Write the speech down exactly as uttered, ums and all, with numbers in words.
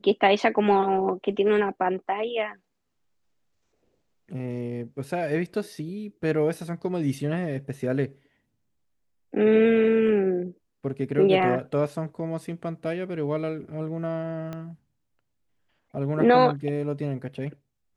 que está ella como que tiene una pantalla. Eh, o sea, he visto sí, pero esas son como ediciones especiales. Mm, Porque creo que ya. todas todas son como sin pantalla, pero igual al- algunas algunas No, como que lo tienen, ¿cachai?